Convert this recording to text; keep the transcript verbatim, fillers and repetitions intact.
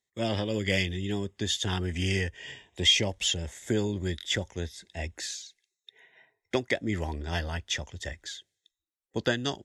Well, hello again. You know, at this time of year, the shops are filled with chocolate eggs. Don't get me wrong, I like chocolate eggs. But they're not